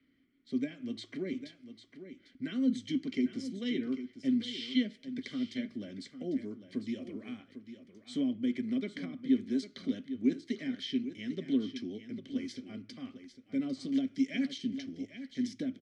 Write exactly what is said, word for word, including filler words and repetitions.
So that looks great. So that looks great. Now let's duplicate now this let's layer duplicate this and layer shift and the contact lens the contact over lens for the other eye. The other so I'll make another so copy of this clip with the action with and the blur tool and place it on top. Then I'll select the action tool and step